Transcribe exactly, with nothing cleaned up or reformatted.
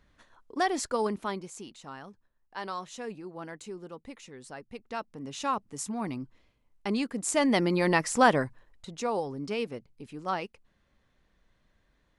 Let us go and find a seat, child, and I'll show you one or two little pictures I picked up in the shop this morning, and you could send them in your next letter to Joel and David, if you like.